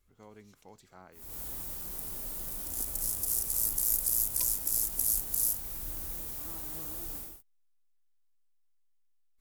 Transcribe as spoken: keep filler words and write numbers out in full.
Recording forty-five.